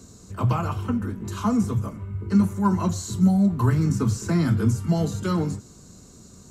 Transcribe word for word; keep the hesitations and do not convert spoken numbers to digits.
About a hundred tons of them, in the form of small grains of sand and small stones